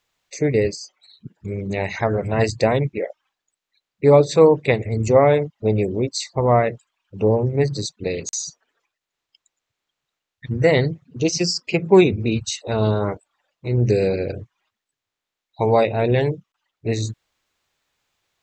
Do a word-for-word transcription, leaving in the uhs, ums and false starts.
Three days. Mm, I have a nice time here. You also can enjoy when you reach Hawaii. Don't miss this place. And then this is Kepui Beach uh, in the Hawaii Island. This